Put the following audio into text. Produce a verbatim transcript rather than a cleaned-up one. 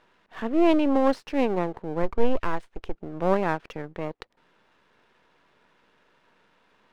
"Have you any more string, Uncle Wiggily?" asked the kitten boy after a bit.